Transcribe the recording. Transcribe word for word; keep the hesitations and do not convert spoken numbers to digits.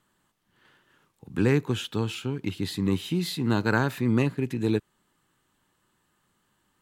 Ο Μπλέικ ωστόσο είχε συνεχίσει να γράφει μέχρι την τελευταία.